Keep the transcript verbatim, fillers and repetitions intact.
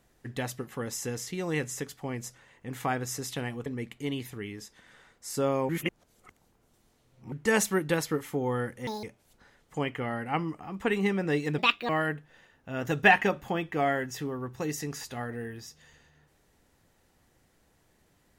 desperate for assists. He only had six points and five assists tonight, wouldn't make any threes. So desperate, desperate for a point guard. I'm I'm putting him in the in the backup guard, uh, the backup point guards who are replacing starters.